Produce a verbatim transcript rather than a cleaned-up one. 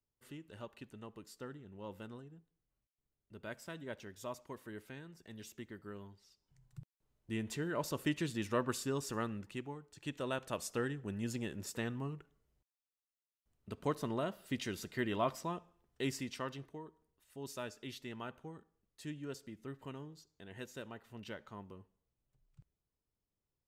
feet that help keep the notebook sturdy and well ventilated. The backside, you got your exhaust port for your fans and your speaker grills. The interior also features these rubber seals surrounding the keyboard to keep the laptop sturdy when using it in stand mode. The ports on the left feature a security lock slot, A C charging port, full-size H D M I port, two U S B three point ohs, and a headset microphone jack combo.